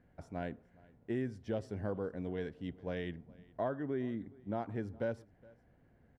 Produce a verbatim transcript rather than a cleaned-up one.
last night is Justin Herbert and the way that he played. Arguably not his best